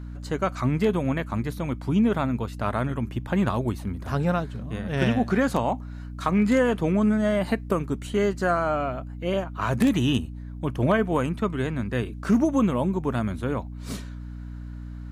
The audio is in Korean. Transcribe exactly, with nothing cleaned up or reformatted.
제가 강제 동원의 강제성을 부인을 하는 것이다라는 이런 비판이 나오고 있습니다. 당연하죠. 예. 예. 그리고 그래서 강제 동원을 했던 그 피해자의 아들이 오늘 동아일보와 인터뷰를 했는데 그 부분을 언급을 하면서요.